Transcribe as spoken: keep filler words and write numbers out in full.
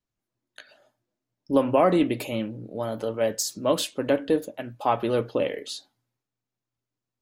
Lombardi became one of the Reds' most productive and popular players.